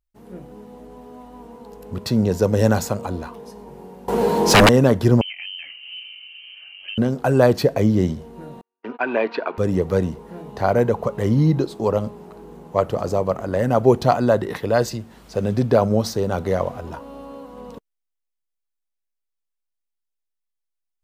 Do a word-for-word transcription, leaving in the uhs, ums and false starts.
mutum ya zama yana son Allah sannan yana girma nan Allah ya ce ayi yayi in Allah ya ce a bari ya bari tare da kwaɗayi da tsoron wato azabar Allah, yana bauta Allah da ikhlasi sannan duk damuwarsa yana gaya wa Allah.